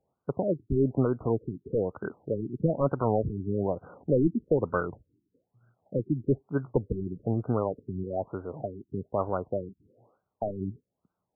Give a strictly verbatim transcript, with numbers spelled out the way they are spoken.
Besides, birds made totally characters, right? You can't look at the role in real life. No, you just hold a bird. Like, you just did the bird, and you can relate to the nuances of height and stuff like that. Um,